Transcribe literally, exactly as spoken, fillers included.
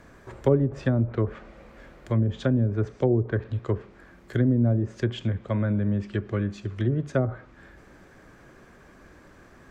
policjantów, pomieszczenie zespołu techników kryminalistycznych Komendy Miejskiej Policji w Gliwicach,